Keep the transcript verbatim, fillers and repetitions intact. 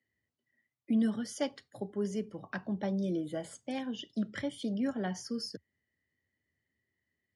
Une recette proposée pour accompagner les asperges y préfigure la sauce.